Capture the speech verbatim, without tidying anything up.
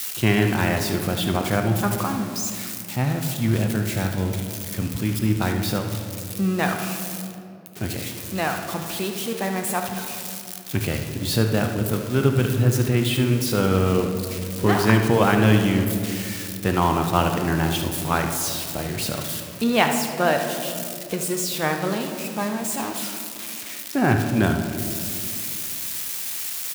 Can I ask you a question about travel? Of course. Have you ever traveled completely by yourself? No. Okay. No, completely by myself, no. Okay, you said that with a little bit of hesitation, so, for no. example, I know you've been on a lot of international flights by yourself. Yes, but is this traveling by myself? Eh, no.